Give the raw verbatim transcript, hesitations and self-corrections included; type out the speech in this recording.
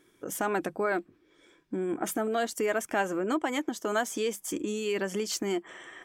самое такое основное, что я рассказываю. Но понятно, что у нас есть и различные